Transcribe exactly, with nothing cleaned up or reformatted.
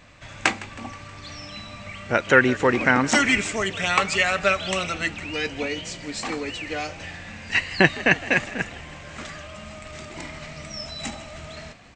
About thirty, forty pounds? thirty to forty pounds, yeah, about one of the big lead weights, we steel weights we got.